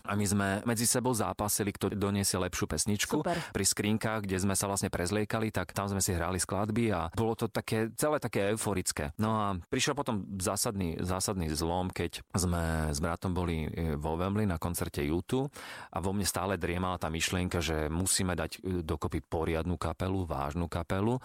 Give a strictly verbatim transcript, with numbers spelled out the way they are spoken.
a my sme medzi sebou zápasili, kto doniesie lepšiu pesničku. Super. Pri skrinkách, kde sme sa vlastne prezliekali, tak tam sme si hrali skladby a bolo to také, celé také euforické. No a prišiel potom zásadný, zásadný zlom, keď sme s bratom boli vo Wembley na koncerte U dva a vo mne stále driemala tá myšlienka, že musíme dať dokopy poriadnu kapelu, vážnu kapelu